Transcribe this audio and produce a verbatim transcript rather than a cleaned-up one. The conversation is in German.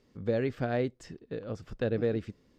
verified, also von dieser Verifi-